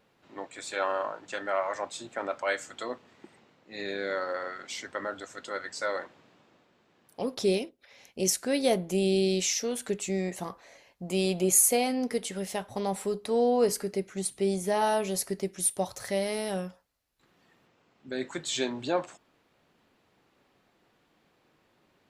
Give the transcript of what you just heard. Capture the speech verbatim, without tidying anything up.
Donc c'est un, une caméra argentique, un appareil photo. Et euh, je fais pas mal de photos avec ça, ouais. Ok. Est-ce qu'il y a des choses que tu... Enfin, des, des scènes que tu préfères prendre en photo? Est-ce que t'es plus paysage? Est-ce que t'es plus portrait? euh Bah écoute, j'aime bien